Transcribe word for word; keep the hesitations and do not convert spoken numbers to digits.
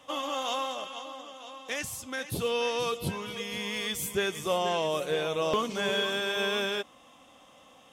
اسم تو تو لیست زائرانه.